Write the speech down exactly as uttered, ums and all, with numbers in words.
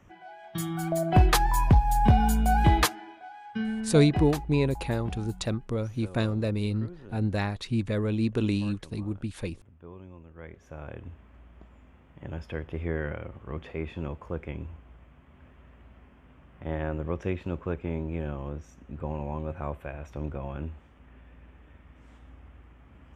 So he brought me an account of the temper he found them in, and that he verily believed they would be faithful. The building on the right side, and I start to hear a rotational clicking. And the rotational clicking, you know, is going along with how fast I'm going.